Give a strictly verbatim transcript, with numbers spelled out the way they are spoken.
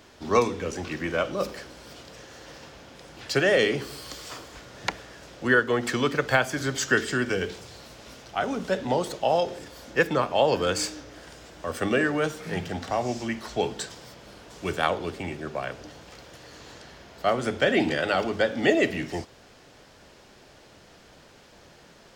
Road doesn't give you that look. Today, we are going to look at a passage of scripture that I would bet most all, if not all of us, are familiar with and can probably quote without looking in your Bible. If I was a betting man, I would bet many of you can.